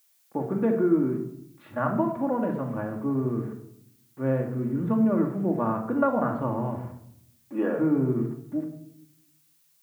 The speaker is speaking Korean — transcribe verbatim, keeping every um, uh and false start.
어, 근데 그 지난번 토론에서인가요? 그 왜 그 윤석열 후보가 끝나고 나서 예. 그